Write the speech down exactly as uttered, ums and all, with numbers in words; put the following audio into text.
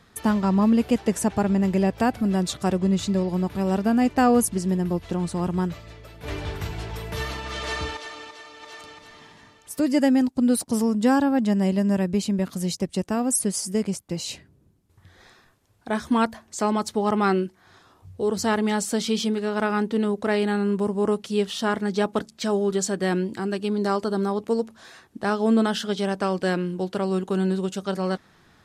Станга мамлекеттик сапар менен келатат. Мындан тышкары күн ичинде болгон окуялардан айтабыз. Биз менен болуп туруңуз угарман. Студияда мен Кундуз Кызылжарова жана Эленора Бешенбек кызы иштеп жатабыз. Сөз сизде, кесиптеш. Рахмат, саламатсызбы угарман. Орус армиясы шейшембиге караган түнү Украинанын борбору Киев шаарына жапырт чабуул жасады. Анда кеминде алты адам набыт болуп, дагы ондон ашыгы жарат алды. Бул тууралуу өлкөнүн өзгөчө кырдаалдар